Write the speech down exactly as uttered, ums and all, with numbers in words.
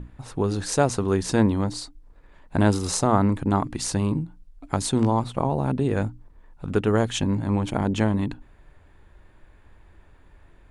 was excessively sinuous, and as the sun could not be seen, I soon lost all idea of the direction in which I had journeyed.